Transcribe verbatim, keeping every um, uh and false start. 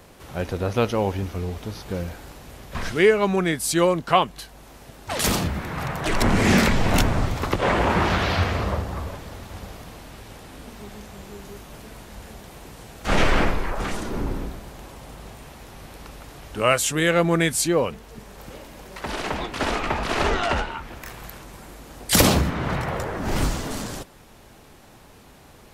Alter, das latscht auch auf jeden Fall hoch. Das ist geil. Schwere Munition kommt. Du hast schwere Munition.